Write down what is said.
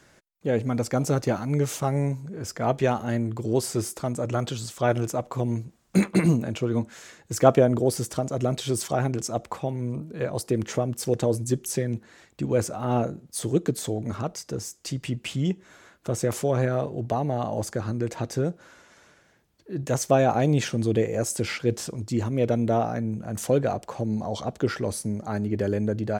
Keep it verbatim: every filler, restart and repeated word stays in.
Ja, ich meine, das Ganze hat ja angefangen. Es gab ja ein großes transatlantisches Freihandelsabkommen. Entschuldigung. Es gab ja ein großes transatlantisches Freihandelsabkommen, äh, aus dem Trump zwanzig siebzehn die U S A zurückgezogen hat, das T P P, was ja vorher Obama ausgehandelt hatte. Das war ja eigentlich schon so der erste Schritt. Und die haben ja dann da ein, ein Folgeabkommen auch abgeschlossen, einige der Länder, die da